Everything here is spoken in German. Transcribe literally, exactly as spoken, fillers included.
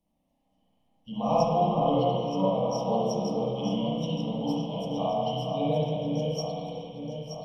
Die Marsprobe durch diese als Holzes und bis neunzig August als grafisches Element gesetzt.